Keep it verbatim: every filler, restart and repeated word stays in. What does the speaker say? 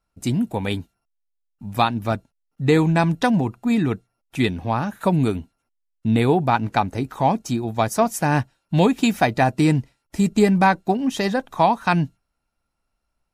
chính của mình. Vạn vật đều nằm trong một quy luật chuyển hóa không ngừng. Nếu bạn cảm thấy khó chịu và xót xa mỗi khi phải trả tiền, thì tiền bạc cũng sẽ rất khó khăn.